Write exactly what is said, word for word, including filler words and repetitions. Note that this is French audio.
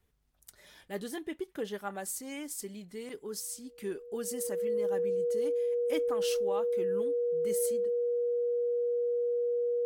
La deuxième pépite que j'ai ramassée, c'est l'idée aussi que oser sa vulnérabilité est un choix que l'on décide